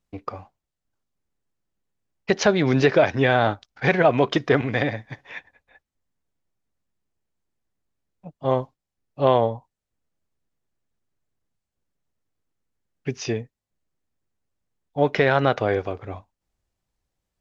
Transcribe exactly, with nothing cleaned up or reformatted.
그러니까. 케찹이 문제가 아니야. 회를 안 먹기 때문에. 어, 어, 그치. 오케이, 하나 더 해봐, 그럼.